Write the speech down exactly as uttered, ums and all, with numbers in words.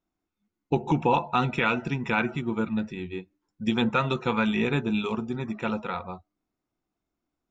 Occupò anche altri incarichi governativi, diventando cavaliere dell'Ordine di Calatrava.